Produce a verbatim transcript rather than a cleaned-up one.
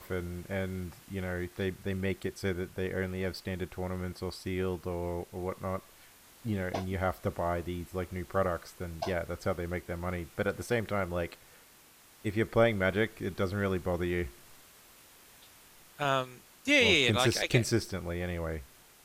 and and you know they they make it so that they only have standard tournaments or sealed or, or whatnot, you know, and you have to buy these like new products, then yeah, that's how they make their money. But at the same time, like if you're playing Magic, it doesn't really bother you. Um, yeah, well, yeah, yeah. Consist- like, consistently, anyway.